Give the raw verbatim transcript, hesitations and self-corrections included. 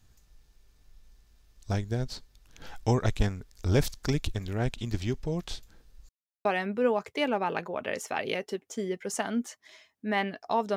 like that. Or I can left click and drag in the viewport. Bara en bråkdel av alla gårdar i Sverige, typ tio procent. Men av de